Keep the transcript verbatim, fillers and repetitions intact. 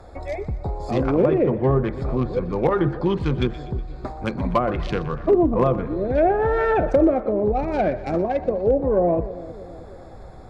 See, I like the word exclusive. The word exclusive just make my body shiver. I love it. Yeah, I'm not gonna lie. I like the overall